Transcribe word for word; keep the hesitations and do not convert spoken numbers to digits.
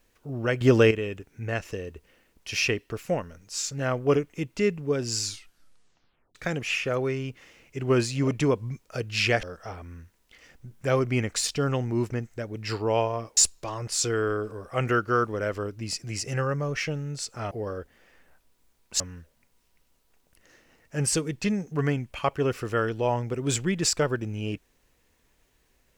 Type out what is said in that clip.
regulated method to shape performance. Now, what it, it did was kind of showy. It was, you would do a, a gesture. Um, that would be an external movement that would draw, sponsor, or undergird, whatever, these, these inner emotions, uh, or some. And so it didn't remain popular for very long, but it was rediscovered in the eighties.